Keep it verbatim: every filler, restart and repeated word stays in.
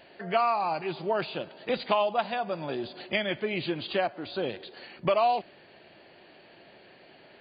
God is worshipped. It's called the heavenlies in Ephesians chapter six. But all